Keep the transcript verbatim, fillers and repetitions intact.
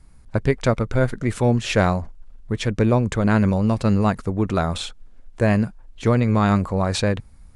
I picked up a perfectly formed shell, which had belonged to an animal not unlike the woodlouse. Then, joining my uncle, I said,